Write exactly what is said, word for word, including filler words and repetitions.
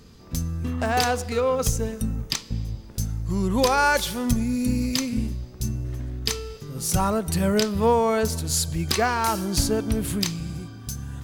Ask yourself who'd watch for me, a solitary voice to speak out and set me free.